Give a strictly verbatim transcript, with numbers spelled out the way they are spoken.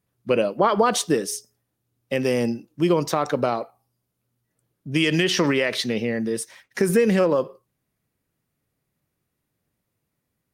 But uh, watch this, and then we're going to talk about the initial reaction to hearing this, because then he'll uh,